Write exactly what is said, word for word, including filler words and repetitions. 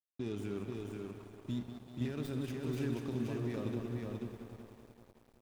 yazıyorum. Bir, bir ara sen de şu projeye bakalım, bana bir yardım, bir yardım.